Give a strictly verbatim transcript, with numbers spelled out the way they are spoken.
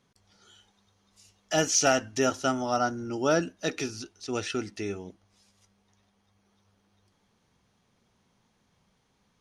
Ad sɛeddiɣ tameɣra n Nwal akked twacult-iw.